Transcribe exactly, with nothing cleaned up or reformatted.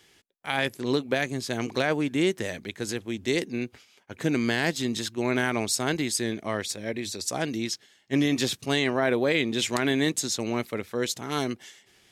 I have to look back and say, I'm glad we did that, because if we didn't, I couldn't imagine just going out on Sundays and or Saturdays or Sundays and then just playing right away and just running into someone for the first time.